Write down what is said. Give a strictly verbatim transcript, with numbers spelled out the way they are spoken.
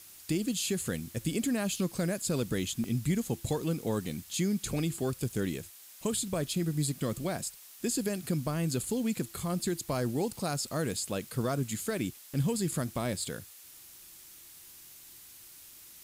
David Schifrin at the International Clarinet Celebration in beautiful Portland, Oregon, June twenty-fourth to thirtieth. Hosted by Chamber Music Northwest, this event combines a full week of concerts by world-class artists like Corrado Giuffretti and Jose Frank Ballester.